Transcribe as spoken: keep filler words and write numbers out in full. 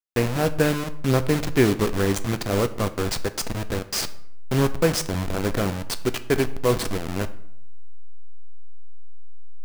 They had then nothing to do but raise the metallic bumpers fixed in the base, and replace them by the guns, which fitted closely on their